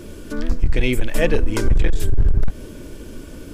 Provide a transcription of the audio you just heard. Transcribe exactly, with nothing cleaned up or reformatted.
You can even edit the images